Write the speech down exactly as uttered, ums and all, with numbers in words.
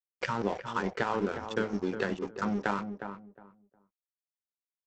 卡洛牌膠量將會繼續增加